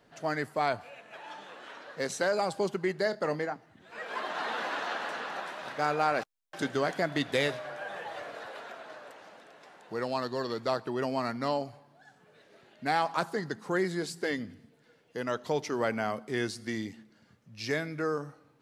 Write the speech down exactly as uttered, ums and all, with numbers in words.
twenty-five. It says I'm supposed to be dead, pero mira. I got a lot of to do. I can't be dead. We don't want to go to the doctor. We don't want to know. Now, I think the craziest thing in our culture right now is the gender